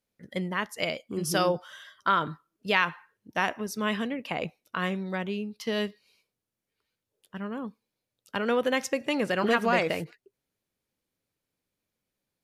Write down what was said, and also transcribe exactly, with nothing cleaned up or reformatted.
and that's it. Mm-hmm. And so, um, yeah, that was my one hundred K. I'm ready to, I don't know. I don't know what the next big thing is. I don't Live have a life. big thing.